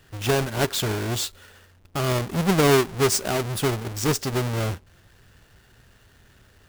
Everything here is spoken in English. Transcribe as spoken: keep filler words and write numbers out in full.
Gen Xers, um, even though this album sort of existed in the